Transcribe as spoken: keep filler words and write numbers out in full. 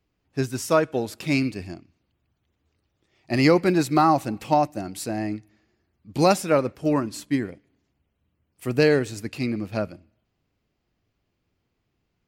his disciples came to him. And he opened his mouth and taught them, saying, "Blessed are the poor in spirit, for theirs is the kingdom of heaven.